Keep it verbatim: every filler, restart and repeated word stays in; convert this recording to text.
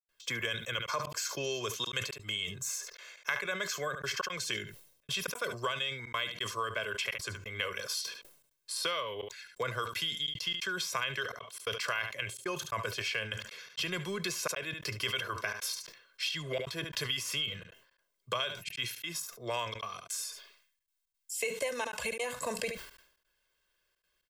student in a public school with limited means. Academics weren't her strong suit, and she thought that running might give her a better chance of being noticed. So, when her P E teacher signed her up for the track and field competition, Jinibu decided to give it her best. She wanted to be seen, but she faced long odds. C'était ma première compétition.